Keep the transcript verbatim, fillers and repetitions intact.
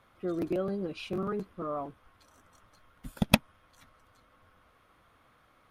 after revealing a shimmering pearl.